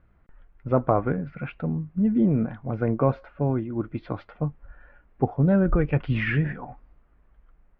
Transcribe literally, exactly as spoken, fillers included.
Zabawy, zresztą niewinne, łazęgostwo i urwisostwo pochłonęły go jak jakiś żywioł.